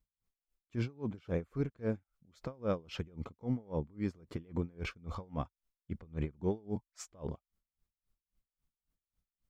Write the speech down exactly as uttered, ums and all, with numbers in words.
Тяжело дыша и фыркая, усталая лошаденка Комова вывезла телегу на вершину холма и, понурив голову, встала.